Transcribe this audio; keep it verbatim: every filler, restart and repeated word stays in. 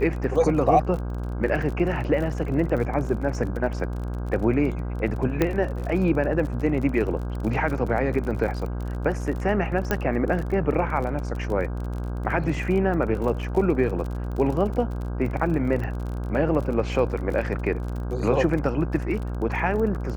وقفت في كل غلطه من الاخر كده هتلاقي نفسك ان انت بتعذب نفسك بنفسك. طب وليه؟ انت كلنا اي بني ادم في الدنيا دي بيغلط، ودي حاجه طبيعيه جدا تحصل، بس تسامح نفسك يعني من الاخر كده بالراحه على نفسك شويه. محدش فينا ما بيغلطش، كله بيغلط، والغلطه تتعلم منها، ما يغلط الا الشاطر من الاخر كده. لو تشوف انت غلطت في ايه وتحاول